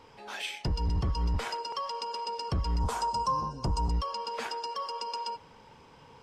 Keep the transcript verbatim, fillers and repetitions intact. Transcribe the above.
Hush.